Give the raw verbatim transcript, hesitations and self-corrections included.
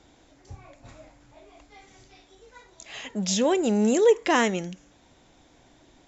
джонни милый камин